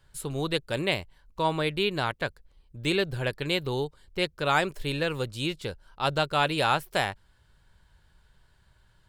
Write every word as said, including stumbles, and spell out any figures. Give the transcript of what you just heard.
समूह् दे कन्नै कामेडी नाटक दिल धड़कने दो ते क्राइम थ्रिलर वजीर च अदाकारी आस्तै